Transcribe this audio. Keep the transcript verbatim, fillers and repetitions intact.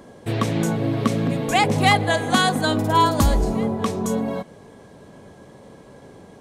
You break the laws of biology.